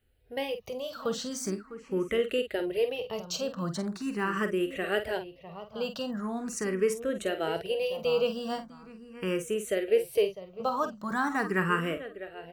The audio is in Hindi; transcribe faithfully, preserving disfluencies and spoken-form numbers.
मैं इतनी खुशी से होटल के कमरे में अच्छे भोजन की राह देख रहा था, लेकिन रूम सर्विस तो जवाब ही नहीं दे रही है। ऐसी सर्विस से बहुत बुरा लग रहा है।